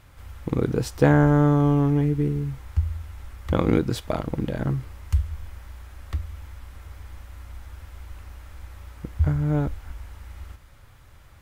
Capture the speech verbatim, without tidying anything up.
Move this down, maybe. No, move this bottom one down. Uh,